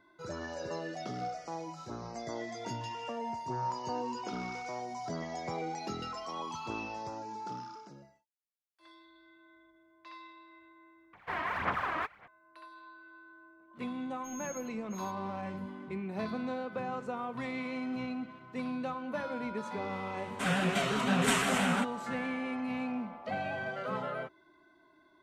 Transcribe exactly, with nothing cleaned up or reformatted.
Ding dong merrily on high, in heaven the bells are ringing. Ding dong verily the sky, and the angels singing.